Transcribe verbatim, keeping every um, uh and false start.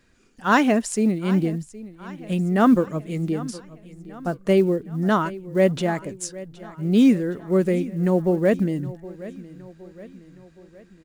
I have seen an Indian, a number of Indians, but they were not red jackets. Neither were they noble red men.